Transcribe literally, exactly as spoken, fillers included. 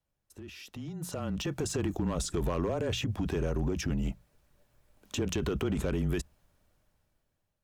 Știința începe să recunoască valoarea și puterea rugăciunii. Cercetătorii care investigează